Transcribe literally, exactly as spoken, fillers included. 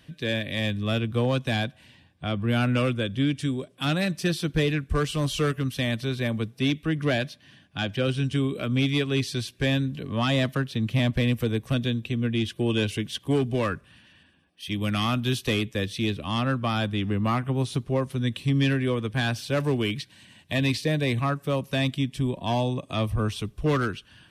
uh, and let it go at that. Uh, Brianna noted that due to unanticipated personal circumstances and with deep regrets, I've chosen to immediately suspend my efforts in campaigning for the Clinton Community School District School Board. She went on to state that she is honored by the remarkable support from the community over the past several weeks and extend a heartfelt thank you to all of her supporters.